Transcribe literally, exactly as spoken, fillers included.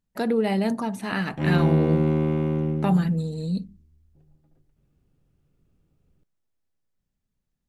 ก็ดูแลเรื่องความสะอาดเอาประมาณนี้